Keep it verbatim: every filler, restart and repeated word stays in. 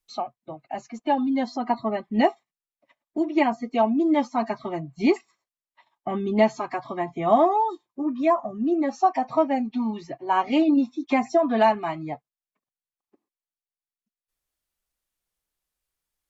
cents. Donc, est-ce que c'était en mille neuf cent quatre-vingt-neuf ou bien c'était en mille neuf cent quatre-vingt-dix, en mille neuf cent quatre-vingt-onze ou bien en mille neuf cent quatre-vingt-douze, la réunification de l'Allemagne?